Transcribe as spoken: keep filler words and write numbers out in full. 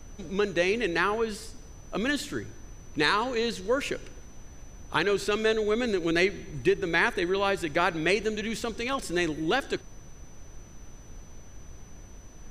mundane, and now is a ministry. Now is worship. I know some men and women that when they did the math, they realized that God made them to do something else, and they left a